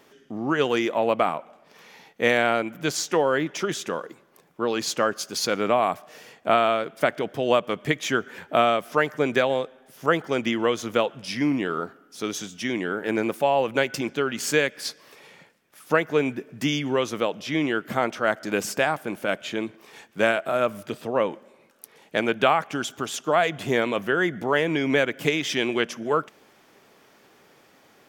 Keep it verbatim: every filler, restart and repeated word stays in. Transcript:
really all about. And this story, true story, really starts to set it off. Uh, in fact, I'll pull up a picture of Franklin, Del- Franklin D. Roosevelt Junior So this is Junior And in the fall of nineteen thirty-six, Franklin D. Roosevelt Junior contracted a staph infection that of the throat. And the doctors prescribed him a very brand new medication which worked